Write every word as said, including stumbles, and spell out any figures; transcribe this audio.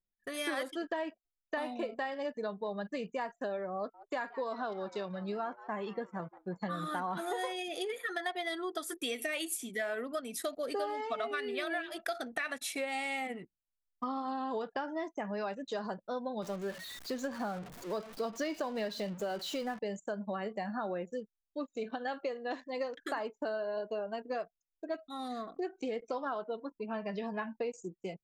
对呀、而且是不是在在可以哦在那个吉隆坡，我们自己驾车，然后驾过后，我觉得我们又要塞一个小时才能啊，到啊。对，因为他们那边的路都是叠在一起的，如果你错过一个路口的话，你要绕一对个很大的圈。啊，我到现在想回，我还是觉得很噩梦。我总之就是很，我我最终没有选择去那边生活，还是讲哈，我也是不喜欢那边的那个塞车的那个这个嗯。这个节奏吧，我真的不喜欢，感觉很浪费时间。